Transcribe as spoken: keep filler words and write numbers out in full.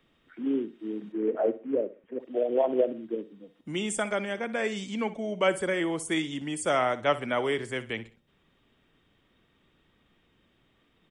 misangano yakadai inokubatsiraiwo sei misa governor wereserve bank?